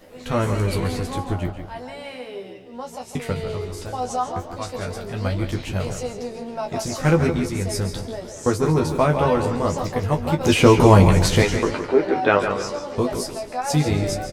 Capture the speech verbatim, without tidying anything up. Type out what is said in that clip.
time and resources to produce. Podcast and my YouTube channel. It's incredibly easy and simple. For as little as five dollars a month, you can help keep the show going in exchange for exclusive downloads, books, C Ds,